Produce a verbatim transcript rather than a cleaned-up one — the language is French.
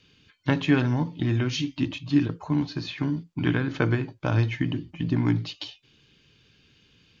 Naturellement, il est logique d'étudier la prononciation de l'alphabet par étude du démotique.